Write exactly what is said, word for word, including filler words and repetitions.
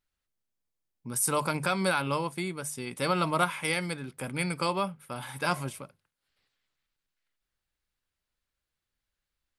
بس لو كان كمل على اللي هو فيه، بس تقريبا لما راح يعمل الكارنيه نقابة فاتقفش بقى.